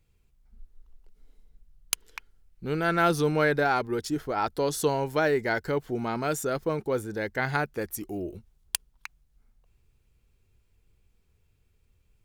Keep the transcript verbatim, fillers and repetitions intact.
Nunana zɔ mɔ yi ɖe ablotsi ƒe atɔ sɔŋ va yi gake ƒomea mese eƒe ŋkɔ zi ɖeka hã teti o.